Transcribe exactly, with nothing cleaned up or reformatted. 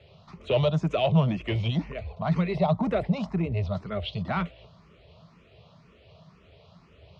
So haben wir das jetzt auch noch nicht gesehen. Ja. Manchmal ist ja auch gut, dass nicht drin ist, was draufsteht, ja?